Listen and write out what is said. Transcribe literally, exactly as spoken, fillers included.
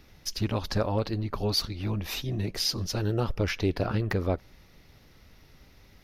ist jedoch der Ort in die Großregion Phoenix und seine Nachbarstädte eingewachsen.